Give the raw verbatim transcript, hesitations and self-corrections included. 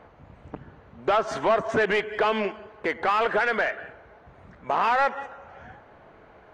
दस वर्ष से भी कम के कालखंड में भारत